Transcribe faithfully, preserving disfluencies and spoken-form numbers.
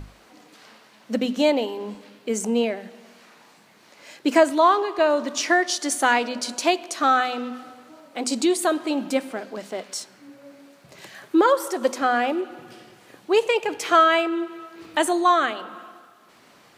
The beginning is near. Because long ago, the church decided to take time and to do something different with it. Most of the time, we think of time as a line.